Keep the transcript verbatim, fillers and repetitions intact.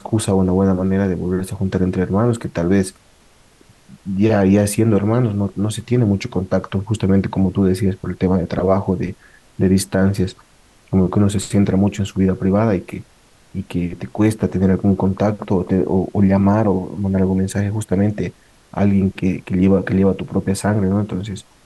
excusa o una buena manera de volverse a juntar entre hermanos, que tal vez ya, ya siendo hermanos no, no se tiene mucho contacto, justamente como tú decías, por el tema de trabajo, de, de distancias, como que uno se centra mucho en su vida privada y que, y que te cuesta tener algún contacto o, te- o- o llamar o mandar algún mensaje justamente a alguien que, que lleva, que lleva tu propia sangre, ¿no? Entonces